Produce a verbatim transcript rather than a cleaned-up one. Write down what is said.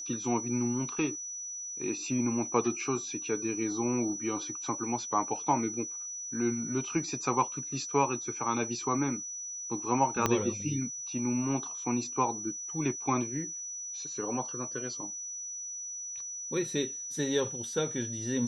qu'ils ont envie de nous montrer. Et s'ils nous montrent pas d'autres choses, c'est qu'il y a des raisons, ou bien c'est que tout simplement c'est pas important. Mais bon, le, le truc c'est de savoir toute l'histoire et de se faire un avis soi-même. Donc vraiment regarder des Voilà. films qui nous montrent son histoire de tous les points de vue, c'est c'est vraiment très intéressant. Oui, c'est c'est d'ailleurs pour ça que je disais,